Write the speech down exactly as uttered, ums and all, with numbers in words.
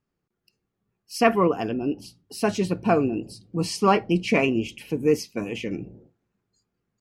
Several elements, such as opponents, were slightly changed for this version.